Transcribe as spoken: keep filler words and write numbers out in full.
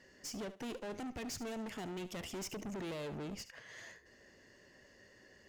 Γιατί όταν παίρνεις μια μηχανή και αρχίζεις και τη δουλεύεις,